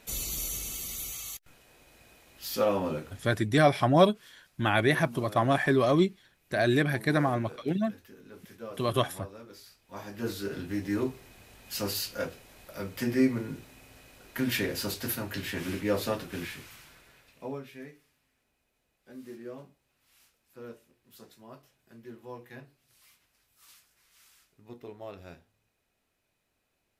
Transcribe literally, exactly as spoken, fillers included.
السلام عليكم. فتديها الحمار مع الريحه، بتبقى طعمها حلو قوي. تقلبها كده مع والله المكرونه، الابت- الابتداء بتبقى طعمه تحفه. هذا بس واحد دز الفيديو اساس أب- ابتدي من كل شيء، اساس تفهم كل شيء بالقياسات وكل شيء. اول شيء عندي اليوم ثلاث مسطمات. عندي الفولكان، البطل مالها